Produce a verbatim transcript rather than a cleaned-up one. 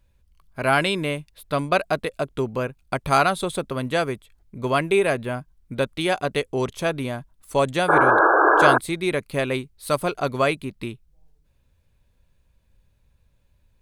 ਰਾਣੀ ਨੇ ਸਤੰਬਰ ਅਤੇ ਅਕਤੂਬਰ ਅਠਾਰਾਂ ਸੌ ਸਤਵੰਜਾ ਵਿੱਚ ਗੁਆਂਢੀ ਰਾਜਾਂ ਦਤੀਆ ਅਤੇ ਓਰਛਾ ਦੀਆਂ ਫੌਜਾਂ ਵਿਰੁੱਧ ਝਾਂਸੀ ਦੀ ਰੱਖਿਆ ਲਈ ਸਫ਼ਲ ਅਗਵਾਈ ਕੀਤੀ।